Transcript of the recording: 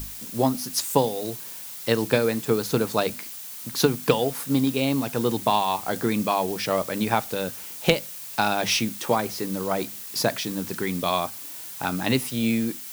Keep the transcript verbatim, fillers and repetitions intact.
once it's full, it'll go into a sort of like sort of golf mini game, like a little bar, a green bar will show up, and you have to hit uh, shoot twice in the right section of the green bar. Um, and if you